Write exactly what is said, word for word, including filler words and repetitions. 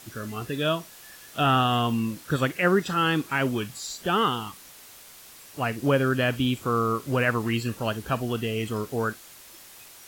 or a month ago. Um, cause like every time I would stop, like whether that be for whatever reason for like a couple of days or, or